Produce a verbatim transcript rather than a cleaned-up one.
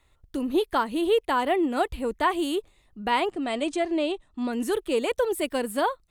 तुम्ही काहीही तारण न ठेवताही बँक मॅनेजरने मंजूर केले तुमचे कर्ज?